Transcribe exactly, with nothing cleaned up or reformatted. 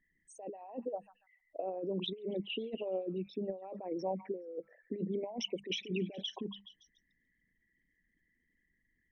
salade. Euh, donc je vais me cuire euh, du quinoa par exemple euh, le dimanche parce que je fais du batch cook.